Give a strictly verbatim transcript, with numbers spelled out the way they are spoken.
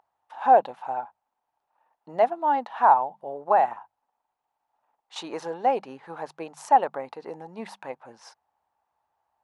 heard of her. Never mind how or where. She is a lady who has been celebrated in the newspapers.